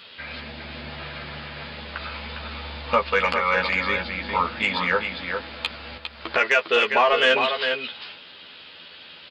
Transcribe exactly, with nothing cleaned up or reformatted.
Hopefully it'll go as easy or easier. I've got the bottom end